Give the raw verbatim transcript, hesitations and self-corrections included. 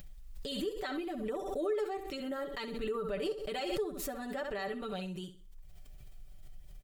ఇది తమిళంలో ఊళ్ళవర్ తిరునాల్ అని పిలువబడే రైతు ఉత్సవంగా ప్రారంభమైంది.